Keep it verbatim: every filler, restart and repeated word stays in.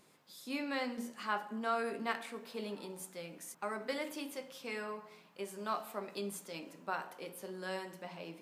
Humans have no natural killing instincts. Our ability to kill is not from instinct, but it's a learned behavior.